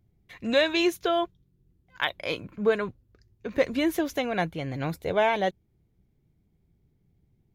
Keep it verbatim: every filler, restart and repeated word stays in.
No he visto, eh, bueno, piense usted en una tienda, ¿no? Usted va a la